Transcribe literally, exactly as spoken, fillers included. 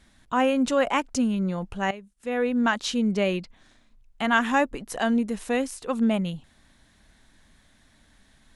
I enjoy acting in your play very much indeed, and I hope it's only the first of many.